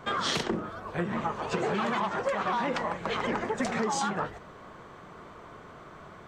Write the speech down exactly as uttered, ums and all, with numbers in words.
哎呀，这真开心啊！